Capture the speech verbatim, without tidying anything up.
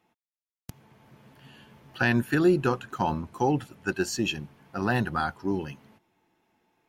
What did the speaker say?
Planphilly dot com called the decision a "landmark ruling".